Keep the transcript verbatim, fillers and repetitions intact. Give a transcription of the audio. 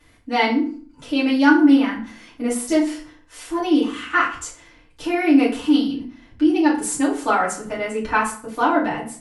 Then came a young man in a stiff, funny hat, carrying a cane, beating up the snowflowers with it as he passed the flower beds.